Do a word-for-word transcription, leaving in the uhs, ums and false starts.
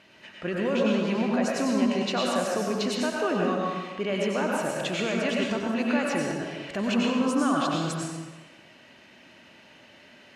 Предложенный ему костюм не отличался особой чистотой, но переодеваться в чужую одежду так увлекательно. К тому же Бруно знал, что